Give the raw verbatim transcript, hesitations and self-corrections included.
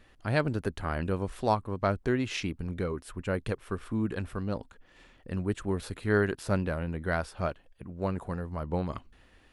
I happened at the time to have a flock of about thirty sheep and goats, which I kept for food and for milk, and which were secured at sundown in a grass hut at one corner of my boma.